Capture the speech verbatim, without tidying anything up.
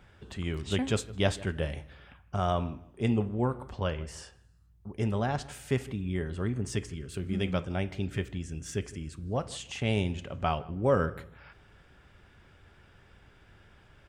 to you, sure. like just yesterday. Um, in the workplace, in the last fifty years, or even sixty years, so if you think about the nineteen fifties and sixties, what's changed about work